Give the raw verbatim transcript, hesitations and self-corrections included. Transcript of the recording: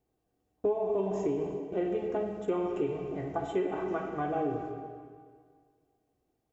Wong Hong Seng, Elvin Tan Cheong Kheng, and Bashir Ahmad Mallal.